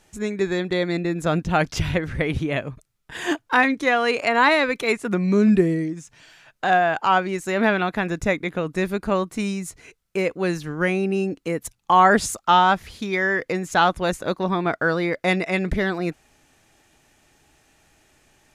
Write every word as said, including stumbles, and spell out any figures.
Listening to Them Damn Indians on Talk Jive Radio. I'm Kelly, and I have a case of the Mondays. Uh, obviously, I'm having all kinds of technical difficulties. It was raining its arse off here in Southwest Oklahoma earlier, and, and apparently